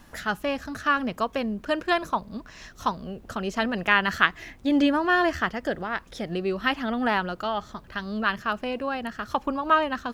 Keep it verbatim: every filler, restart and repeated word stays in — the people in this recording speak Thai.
คาเฟ่ข้างๆเนี่ยก็เป็นเพื่อนๆของของของดิฉันเหมือนกันนะคะยินดีมากๆเลยค่ะถ้าเกิดว่าเขียนรีวิวให้ทั้งโรงแรมแล้วก็ของทั้งร้านคาเฟ่ด้วยนะคะขอบคุณมากๆเลยนะคะ